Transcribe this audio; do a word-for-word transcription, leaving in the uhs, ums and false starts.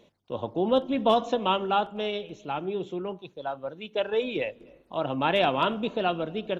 तो हुकूमत भी बहुत से मामलात में इस्लामी उसूलों की खिलाफ वर्जी कर रही है और हमारे अवाम भी खिलाफ वर्जी करते